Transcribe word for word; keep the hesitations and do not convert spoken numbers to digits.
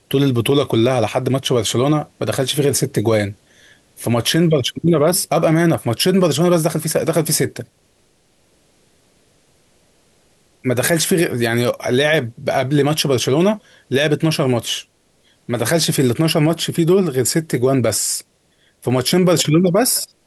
طول البطوله كلها لحد ماتش برشلونه ما دخلش فيه غير ست جوان. في ماتشين برشلونه بس، ابقى امانه، في ماتشين برشلونه بس دخل فيه دخل فيه سته. ما دخلش فيه غير- يعني لعب قبل ماتش برشلونه، لعب اتناشر ماتش، ما دخلش في ال اتناشر ماتش فيه دول غير ست جوان بس، في ماتشين برشلونه بس.